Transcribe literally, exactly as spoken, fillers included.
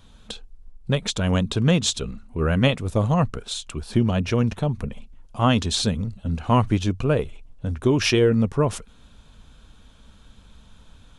Next I went to Maidstone, where I met with a harpist, with whom I joined company, I to sing and Harpy to play, and go share in the profit.